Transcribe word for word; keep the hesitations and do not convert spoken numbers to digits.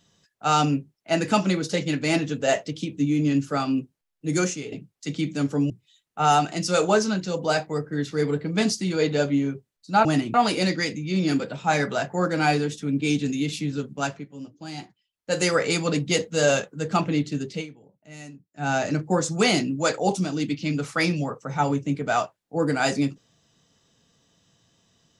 Um, and the company was taking advantage of that to keep the union from negotiating, to keep them from. Um, and so it wasn't until Black workers were able to convince the U A W to not winning, not only integrate the union, but to hire Black organizers to engage in the issues of Black people in the plant, that they were able to get the, the company to the table and, uh, and of course, win what ultimately became the framework for how we think about organizing.